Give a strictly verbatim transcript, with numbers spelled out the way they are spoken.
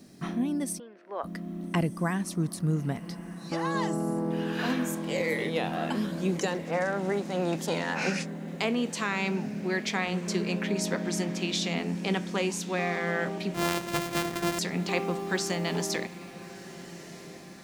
behind-the-scenes look at a grassroots movement. Yes! I'm scared. Yeah, you've done everything you can. Anytime we're trying to increase representation in a place where people are a certain type of person and a certain